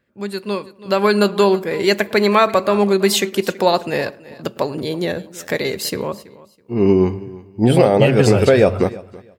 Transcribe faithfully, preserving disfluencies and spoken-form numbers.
Будет, ну, довольно долго. Я так понимаю, потом могут быть еще какие-то платные дополнения, скорее всего. Mm, не знаю, не наверное, вероятно.